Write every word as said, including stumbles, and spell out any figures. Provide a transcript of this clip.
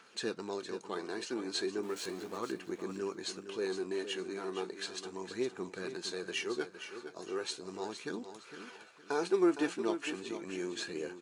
take the molecule quite nicely. We can see a number of things about it. We can notice the planar nature of the aromatic system over here compared to, say, the sugar or the rest of the molecule. There's a number of different options you can use here.